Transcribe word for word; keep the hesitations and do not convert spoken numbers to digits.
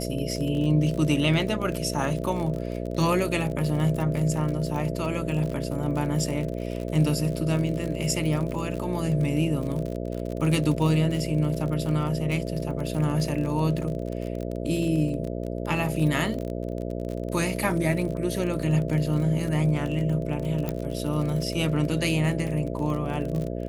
Sí, sí, indiscutiblemente, porque sabes como todo lo que las personas están pensando, sabes todo lo que las personas van a hacer, entonces tú también te, sería un poder como desmedido, ¿no? Porque tú podrías decir, no, esta persona va a hacer esto, esta persona va a hacer lo otro, y a la final puedes cambiar incluso lo que las personas, dañarles los planes a las personas, si de pronto te llenan de rencor o algo,